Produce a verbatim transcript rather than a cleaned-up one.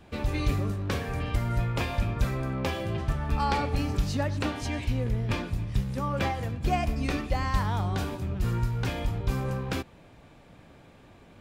All these judgments you're hearing, don't let them get you down.